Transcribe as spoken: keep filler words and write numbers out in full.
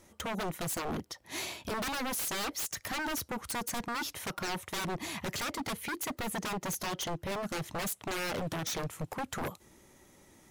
Autoren versammelt. In Belarus selbst kann das Buch zurzeit nicht verkauft werden, erklärte der Vizepräsident des Deutschen Pen, Ralf Nestmeier, in Deutschlandfunk Kultur.